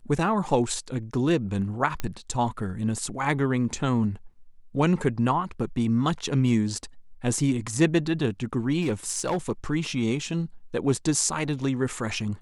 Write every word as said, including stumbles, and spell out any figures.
with our host a glib and rapid talker in a swaggering tone, one could not but be much amused, as he exhibited a degree of self-appreciation that was decidedly refreshing.